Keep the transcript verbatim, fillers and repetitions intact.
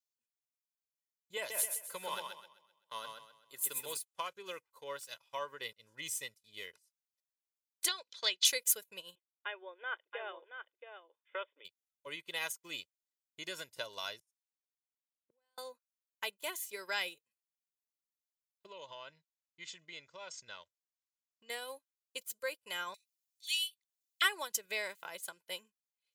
Yes, yes come, come on, on. Han. It's, it's the, the most popular course at Harvard in, in recent years. Don't play tricks with me. I will not go. I will not go. Trust me. Or you can ask Lee. He doesn't tell lies. Well, I guess you're right. Hello, Han. You should be in class now. No, it's break now. Lee, I want to verify something.